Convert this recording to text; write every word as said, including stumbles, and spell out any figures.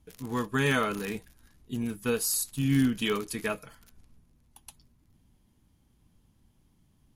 were rarely in the studio together.